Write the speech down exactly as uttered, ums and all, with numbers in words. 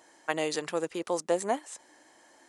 My nose into other people's business?